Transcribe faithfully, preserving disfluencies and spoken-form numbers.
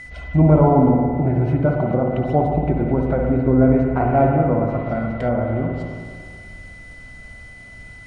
Número uno, necesitas comprar tu hosting que te cuesta diez dólares al año, lo vas a pagar cada año.